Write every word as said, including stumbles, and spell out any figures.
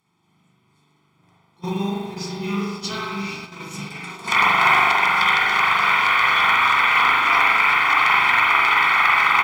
Como el señor Charlie García.